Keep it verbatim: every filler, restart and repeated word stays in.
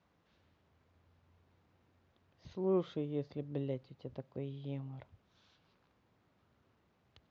слушай если блядь у тебя такой юмор